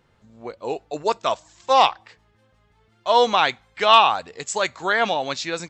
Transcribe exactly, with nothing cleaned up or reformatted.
Wait, oh, oh, what the fuck? Oh my god. It's like grandma when she doesn't